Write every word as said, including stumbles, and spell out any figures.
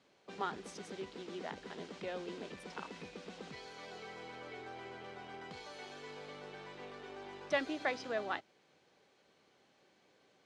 months to sort of give you that kind of girly meets tough. Don't be afraid to wear white.